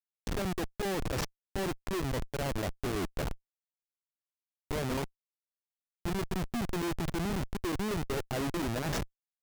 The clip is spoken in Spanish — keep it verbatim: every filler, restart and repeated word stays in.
buscando cosas, ¿por qué mostrar las cosas? Bueno, en el principio les estoy viendo algunas